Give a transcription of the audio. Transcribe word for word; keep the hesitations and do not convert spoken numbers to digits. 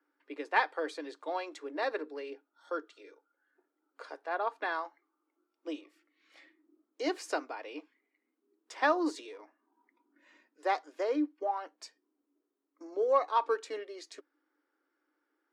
because that person is going to inevitably hurt you. Cut that off now. Leave. If somebody tells you that they want more opportunities to